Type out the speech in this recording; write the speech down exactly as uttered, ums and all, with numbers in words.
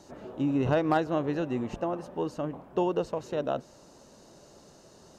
E mais uma vez eu digo, estão à disposição de toda a sociedade.